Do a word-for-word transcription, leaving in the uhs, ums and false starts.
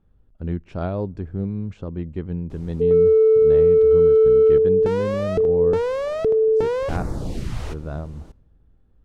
A new child to whom shall be given dominion, nay, to whom has been given dominion, or is it passed to them?